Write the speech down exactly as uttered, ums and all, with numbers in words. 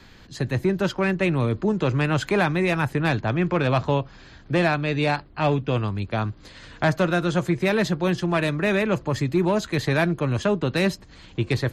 setecientos cuarenta y nueve puntos menos que la media nacional, también por debajo de la media autonómica. A estos datos oficiales se pueden sumar en breve los positivos que se dan con los autotest y que se